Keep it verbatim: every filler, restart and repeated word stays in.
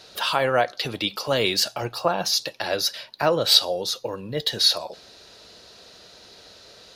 Higher activity clays are classed as alisols or nitisols.